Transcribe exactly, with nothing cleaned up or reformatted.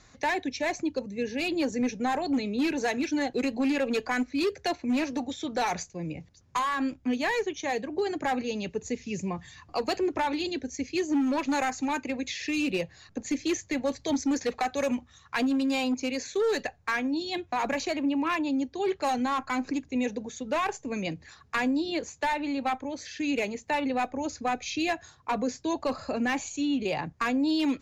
считает участников движения за международный мир, за мирное урегулирование конфликтов между государствами. А я изучаю другое направление пацифизма. В этом направлении пацифизм можно рассматривать шире. Пацифисты, вот в том смысле, в котором они меня интересуют, они обращали внимание не только на конфликты между государствами, они ставили вопрос шире, они ставили вопрос вообще об истоках насилия. Они